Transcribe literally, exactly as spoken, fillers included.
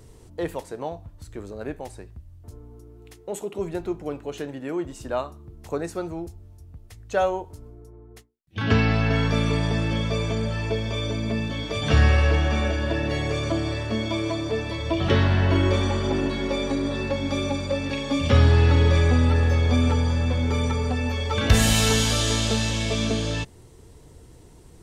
et forcément ce que vous en avez pensé. On se retrouve bientôt pour une prochaine vidéo et d'ici là, prenez soin de vous. Ciao!